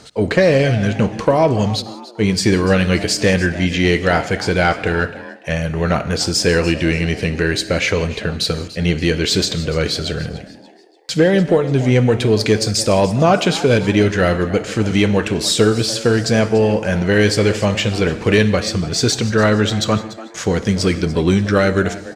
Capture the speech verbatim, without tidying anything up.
okay, and there's no problems. But you can see that we're running like a standard V G A graphics adapter, and we're not necessarily doing anything very special in terms of any of the other system devices or anything. It's very important the VMware Tools gets installed, not just for that video driver, but for the VMware Tools service, for example, and the various other functions that are put in by some of the system drivers and so on, for things like the Balloon driver to